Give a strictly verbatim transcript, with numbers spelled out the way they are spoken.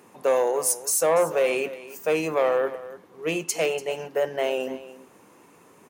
Those surveyed favored retaining the name.